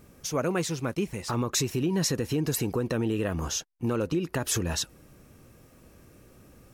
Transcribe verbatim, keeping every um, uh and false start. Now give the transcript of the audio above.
Su aroma y sus matices. Amoxicilina setecientos cincuenta miligramos. Nolotil cápsulas.